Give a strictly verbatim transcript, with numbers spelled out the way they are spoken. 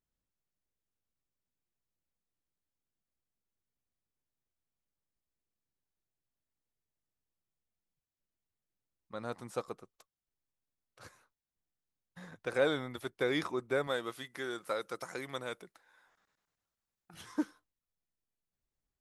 منهاتن سقطت. تخيل ان في التاريخ قدام هيبقى فيه كده تحرير منهاتن.